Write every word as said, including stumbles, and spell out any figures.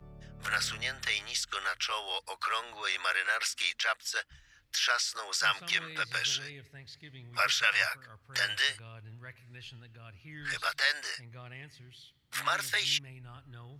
W nasuniętej nisko na czoło okrągłej marynarskiej czapce trzasnął zamkiem pepeszy. Warszawiak, tędy? Chyba tędy. W martwej